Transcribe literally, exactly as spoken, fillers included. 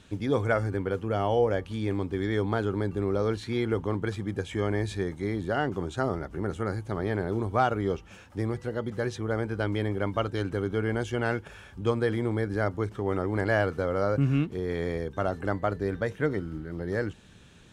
veintidós grados de temperatura ahora aquí en Montevideo, mayormente nublado el cielo, con precipitaciones eh, que ya han comenzado en las primeras horas de esta mañana en algunos barrios de nuestra capital y seguramente también en gran parte del territorio nacional, donde el INUMED ya ha puesto bueno alguna alerta, ¿verdad? Uh-huh. eh, para gran parte del país. Creo que el, en realidad el